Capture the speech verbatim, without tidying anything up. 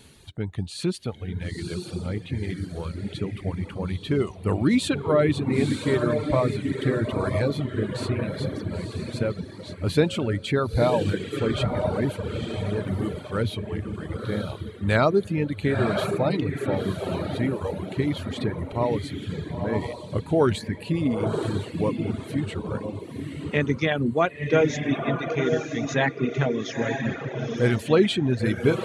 It's been consistently negative from nineteen eighty-one until twenty twenty-two. The recent rise in the indicator of positive territory hasn't been seen since the nineteen seventies. Essentially, Chair Powell had inflation get away from it, and he had to move aggressively to bring it down. Now that the indicator has finally fallen below zero, a case for steady policy can be made. Of course, the key is what will the future bring. And again, what does the indicator exactly tell us right now? That inflation is a bit